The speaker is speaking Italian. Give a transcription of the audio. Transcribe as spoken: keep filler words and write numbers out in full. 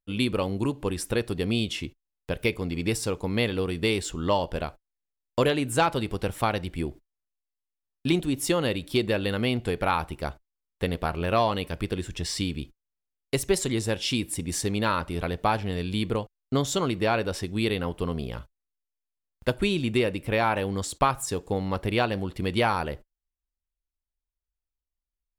il libro a un gruppo ristretto di amici perché condividessero con me le loro idee sull'opera, ho realizzato di poter fare di più. L'intuizione richiede allenamento e pratica, te ne parlerò nei capitoli successivi, e spesso gli esercizi disseminati tra le pagine del libro non sono l'ideale da seguire in autonomia. Da qui l'idea di creare uno spazio con materiale multimediale,